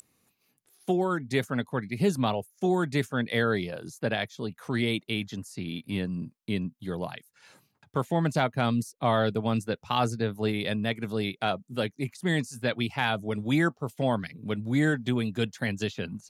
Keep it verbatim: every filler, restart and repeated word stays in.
four different, according to his model, four different areas that actually create agency in in your life. Performance outcomes are the ones that positively and negatively, uh, like the experiences that we have when we're performing, when we're doing good transitions.